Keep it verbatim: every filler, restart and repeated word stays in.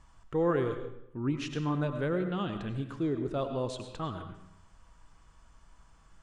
Doria reached him on that very night, and he cleared without loss of time.